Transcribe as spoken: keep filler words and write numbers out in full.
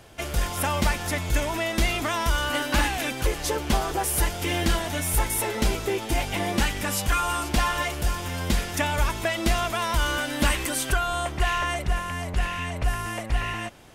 right, you're doing me wrong. And I could get you for a second of the sex and we'd be getting like a strobe light. You're off and you're on like a strobe light.